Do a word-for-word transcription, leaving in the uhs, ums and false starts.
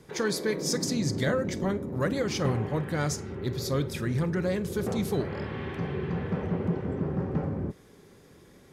Retrospect sixties Garage Punk Radio Show and Podcast, episode three hundred fifty-four.